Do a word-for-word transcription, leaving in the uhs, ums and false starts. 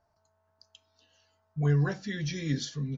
We're refugees from the